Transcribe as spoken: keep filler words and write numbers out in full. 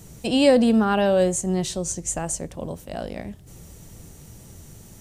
The E O D motto is initial success or total failure.